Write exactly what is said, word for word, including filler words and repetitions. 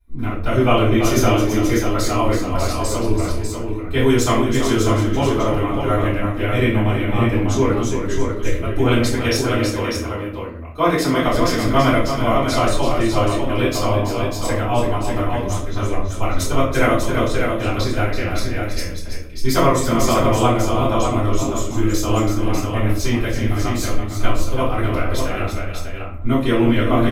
näyttää hyvälle niin sisällisesti sisällössä aurinkomaisessa ulkoisessa kehu, jossa on yksi osa polkaroimaan rakennelmat ja erinomainen antennin suoritustekevät puhelimista kestävien toimimaan. kahdeksan megapikselin kamerat saisi optisoilla ja L E D-salilla sekä automaattikakemusella varmistavat terävät elämäsi tärkeästi järjestelmistä. Lisävarusteena saatava langalla latausmahdollisuus yhdessä langalla N F C-tekniikan kanssa helpottavat arkipäiväistä elämää. Nokia Lumia